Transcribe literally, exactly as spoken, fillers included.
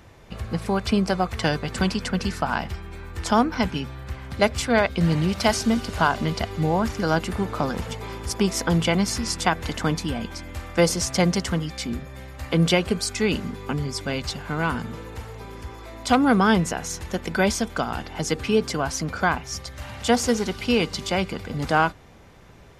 the fourteenth of October twenty twenty-five. Tom Habib, lecturer in the New Testament department at Moore Theological College, speaks on Genesis chapter twenty-eight, verses ten to twenty-two, and Jacob's dream on his way to Haran. Tom reminds us that the grace of God has appeared to us in Christ, just as it appeared to Jacob in the dark.